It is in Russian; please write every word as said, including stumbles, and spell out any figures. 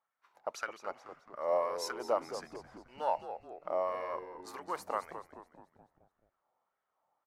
абсолютно э, солидарны с этим. Но, э, с другой стороны,